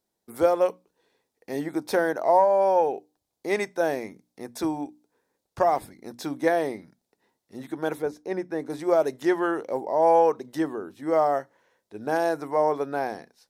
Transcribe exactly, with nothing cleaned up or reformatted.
develop, and you can turn all anything into profit, into gain. And you can manifest anything because you are the giver of all the givers. You are the nines of all the nines.